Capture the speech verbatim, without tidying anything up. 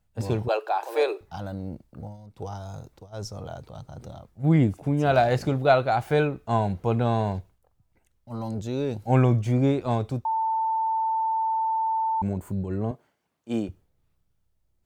Est-ce que le pral ka fait Alan bon trois trois ans là, trois quatre ans. Oui, kounya là, est-ce que le pral ka fait um, pendant en longue durée. En longue durée en tout le monde football là et